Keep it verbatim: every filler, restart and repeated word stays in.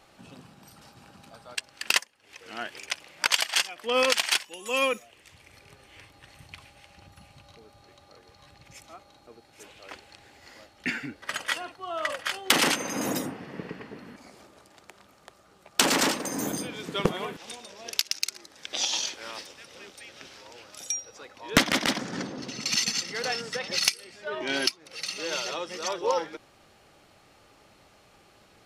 All right. Half load, full load. Huh? Half load, full load. I should have just done my own. Yeah. That's like all. You're that second. Good. Yeah, that was that was long.